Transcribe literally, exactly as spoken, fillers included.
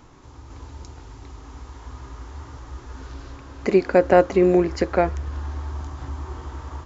три кота три мультика